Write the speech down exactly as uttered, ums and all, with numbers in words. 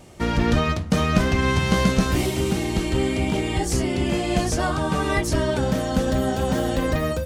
This is our time.